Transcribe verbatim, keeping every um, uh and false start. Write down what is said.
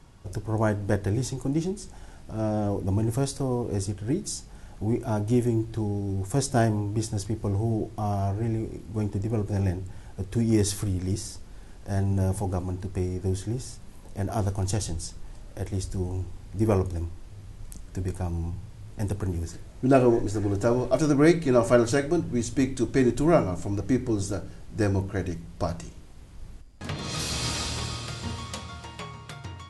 To provide better leasing conditions, uh, the manifesto as it reads, we are giving to first-time business people who are really going to develop their land a two years free lease, and uh, for government to pay those lease and other concessions, at least to develop them to become entrepreneurs. Mister Bulatawa. After the break, in our final segment, we speak to Peni Turanga from the People's Democratic Party.